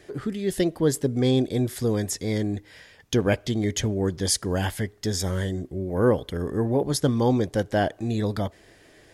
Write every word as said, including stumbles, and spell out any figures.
Who do you think was the main influence in directing you toward this graphic design world? Or, or what was the moment that that needle got?